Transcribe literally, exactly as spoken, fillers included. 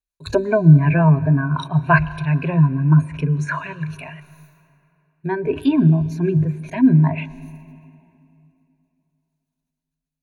och de långa raderna av vackra gröna maskrosskälkar. Men det är något som inte stämmer.